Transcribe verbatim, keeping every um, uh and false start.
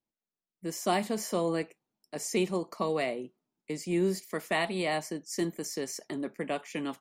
The cytosolic acetyl-CoA is used for fatty acid synthesis and the production of